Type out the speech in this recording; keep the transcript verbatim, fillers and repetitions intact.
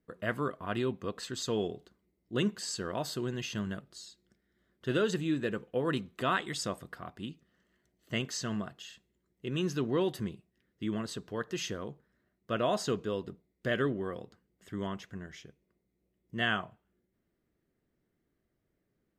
wherever audiobooks are sold. Links are also in the show notes. To those of you that have already got yourself a copy, thanks so much. It means the world to me that you want to support the show, but also build a better world through entrepreneurship. Now,